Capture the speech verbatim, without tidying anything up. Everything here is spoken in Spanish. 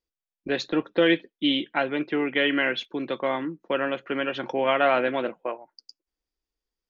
Destructoid y Adventure Gamers punto com fueron los primeros en jugar a la demo del juego.